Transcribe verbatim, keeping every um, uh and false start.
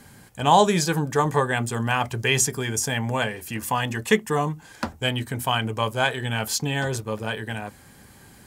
And all these different drum programs are mapped basically the same way. If you find your kick drum, then you can find above that you're going to have snares, above that you're going to have